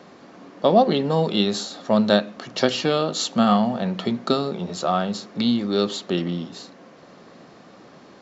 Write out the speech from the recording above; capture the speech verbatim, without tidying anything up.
but what we know is from that pretentious smile and twinkle in his eyes Lee loves babies